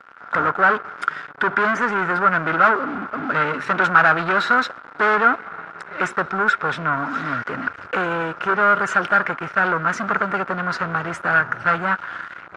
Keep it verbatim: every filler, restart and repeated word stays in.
Con lo cual, tú piensas y dices, bueno, en Bilbao, eh, centros maravillosos, pero este plus pues no, no lo tiene. Eh, quiero resaltar que quizá lo más importante que tenemos en Marista Zaya